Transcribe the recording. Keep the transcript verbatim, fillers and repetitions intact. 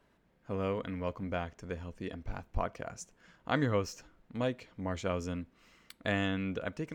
Hello and welcome back to the Healthy Empath podcast. I'm your host, Mike Marshausen, and I've taken